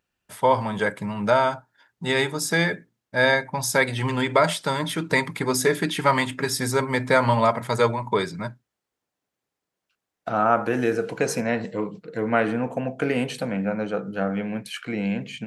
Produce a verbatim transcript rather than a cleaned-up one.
forma, onde é que não dá. E aí você é, consegue diminuir bastante o tempo que você efetivamente precisa meter a mão lá para fazer alguma coisa, né? Ah, beleza. Porque assim, né? Eu, eu imagino como cliente também, já, né, já, já vi muitos clientes,